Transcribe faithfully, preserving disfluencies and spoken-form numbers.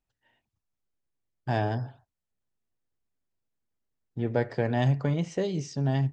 É. E o bacana é reconhecer isso, né?